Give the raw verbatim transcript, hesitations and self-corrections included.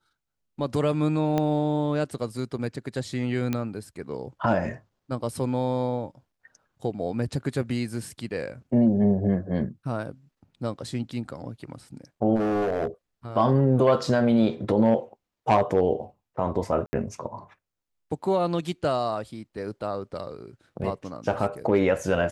まあ、ドラムのやつがずっとめちゃくちゃ親友なんですけど、はい。なんかその子もめちゃくちゃビーズ好きで、うんうんうんうん。はい。なんか親近感湧きますね。おー。バはい。ンドはちなみにどのパートを担当されてるんですか？僕はあのギター弾いて歌う歌うめっパートなんちゃかっこいいですけど、やつじゃない